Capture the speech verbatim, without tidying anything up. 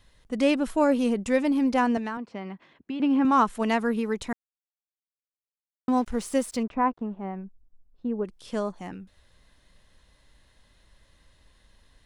The day before he had driven him down the mountain, beating him off whenever he returned. If the animal persist in tracking him, he would kill him.